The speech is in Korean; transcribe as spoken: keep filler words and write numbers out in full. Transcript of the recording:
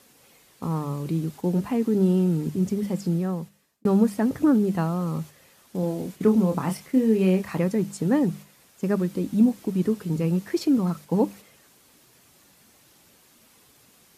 아, 우리 육공팔구 님 인증사진이요. 너무 상큼합니다. 어, 비록 뭐 마스크에 가려져 있지만 제가 볼 때 이목구비도 굉장히 크신 것 같고